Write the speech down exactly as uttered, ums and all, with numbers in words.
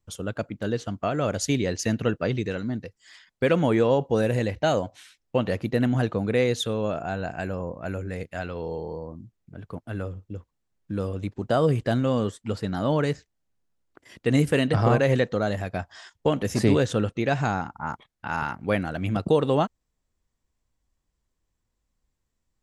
pasó la capital de San Pablo a Brasilia, el centro del país literalmente, pero movió poderes del Estado. Ponte, aquí tenemos al Congreso, a, la- a, lo- a los, le- a, lo- al co- a los, los- los diputados y están los, los senadores. Tenés diferentes Ajá, poderes electorales acá. Ponte, si tú sí. eso los tiras a, a, a, bueno, a la misma Córdoba,